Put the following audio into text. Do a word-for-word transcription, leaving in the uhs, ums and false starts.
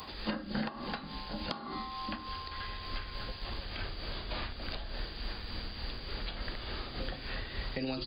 And once